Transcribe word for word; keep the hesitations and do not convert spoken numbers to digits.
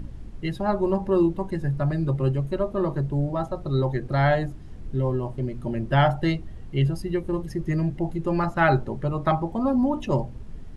Esos son algunos productos que se están vendiendo, pero yo creo que lo que tú vas a, tra- lo que traes, lo, lo que me comentaste, eso sí yo creo que sí tiene un poquito más alto, pero tampoco no es mucho.